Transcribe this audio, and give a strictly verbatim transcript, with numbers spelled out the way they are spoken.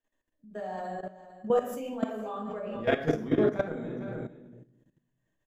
the what seemed like a long break. Yeah, because we were kind of